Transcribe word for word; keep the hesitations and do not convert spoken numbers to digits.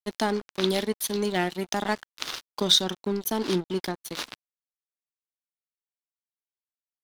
Horretan oinarritzen dira herritarrak sorkuntzan inplikatzeko.